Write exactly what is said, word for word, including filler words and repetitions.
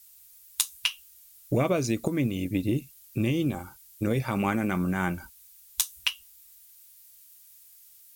Wabaza ikumi n'ibiri n'ina noyiha mwana na munana.